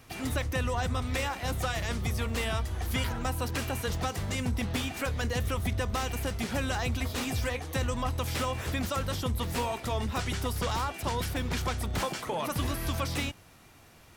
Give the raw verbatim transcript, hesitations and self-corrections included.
Sagt der Lo einmal mehr, er sei ein Visionär. Während Master Splinters entspannt neben dem Beat rappt mein Delflow wieder mal, dass er die Hölle eigentlich ist. Rack, der Lo macht auf Schlau, wem soll das schon so vorkommen? Habitus so Arthouse, Filmgeschmack so Popcorn. Versuch es zu verstehen.